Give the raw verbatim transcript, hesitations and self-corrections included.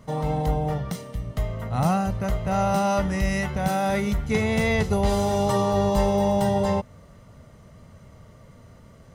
温めたいけど